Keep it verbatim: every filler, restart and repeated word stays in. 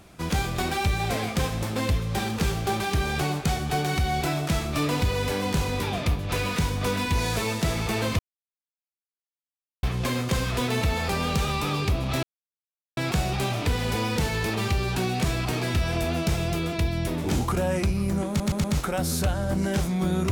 Україно, краса не в миру.